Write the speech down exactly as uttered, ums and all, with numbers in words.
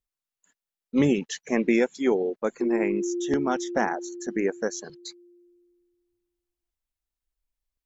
Meat can be a fuel but contains too much fat to be efficient.